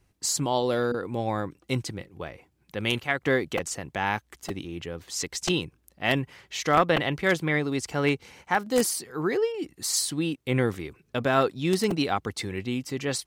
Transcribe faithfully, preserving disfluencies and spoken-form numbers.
smaller, more intimate way. The main character gets sent back to the age of sixteen. And Straub and N P R's Mary Louise Kelly have this really sweet interview about using the opportunity to just